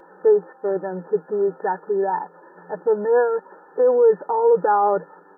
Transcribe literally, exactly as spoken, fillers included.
space for them to do exactly that. And from there, it was all about